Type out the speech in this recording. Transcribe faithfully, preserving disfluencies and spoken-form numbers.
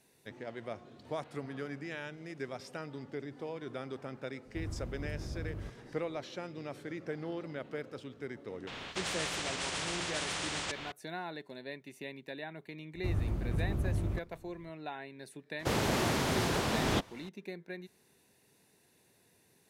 Che aveva quattro milioni di anni, devastando un territorio, dando tanta ricchezza, benessere, però lasciando una ferita enorme aperta sul territorio. Il Festival Mood ha respiro internazionale, con eventi sia in italiano che in inglese, in presenza e su piattaforme online, su temi politica e imprenditoriale.